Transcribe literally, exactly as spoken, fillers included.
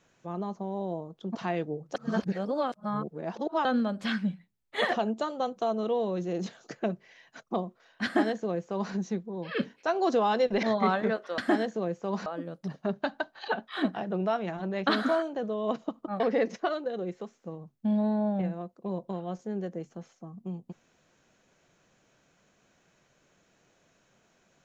많아서 좀 달고 나도 나 짠고 왜 한국말 짠단짠이. 단짠단짠으로 이제 약간 어, 다닐 수가 있어가지고 짠 거 좋아하는데 어, 알려줘. 다닐 수가 있어가지고 알려줘. 아니 농담이야. 근데 괜찮은데도 어. 어, 괜찮은데도 있었어. 어. 예, 막, 어, 어, 맛있는 데도 있었어. 응,